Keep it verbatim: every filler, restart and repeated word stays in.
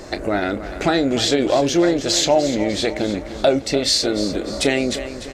background, playing with Zoot. I was really into soul music and Otis and James